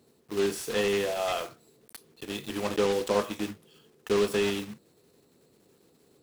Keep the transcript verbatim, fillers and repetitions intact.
with a, uh, if, you, if you want to go a little dark, you could go with a